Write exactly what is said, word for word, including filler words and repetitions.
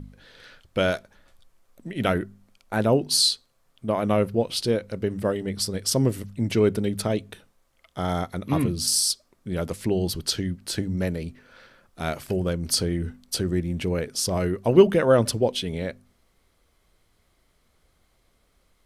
But, you know, adults that I know have watched it have been very mixed on it. Some have enjoyed the new take, uh, and mm. others, you know, the flaws were too too many uh, for them to to really enjoy it. So I will get around to watching it.